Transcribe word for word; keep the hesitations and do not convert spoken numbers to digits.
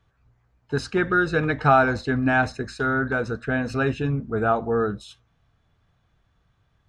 The skippers and Nakata's gymnastics served as a translation without words.